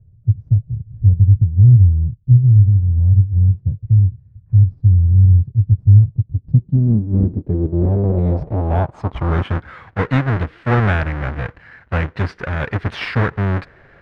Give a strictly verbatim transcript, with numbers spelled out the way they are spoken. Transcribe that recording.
accepted. You know, because the wording, even though there's a lot of words that can have similar meanings, if it's not the particular word that they would normally use in that situation, or even the formatting of it, like just uh, if it's shortened